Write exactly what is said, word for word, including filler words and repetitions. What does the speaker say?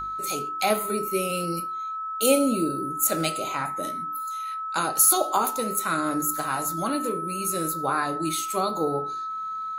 take everything in you to make it happen. Uh, so oftentimes, guys, one of the reasons why we struggle